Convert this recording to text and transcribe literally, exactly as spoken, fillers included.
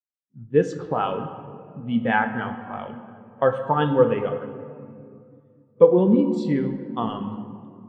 this cloud, the background cloud, are fine where they are. But we'll need to um,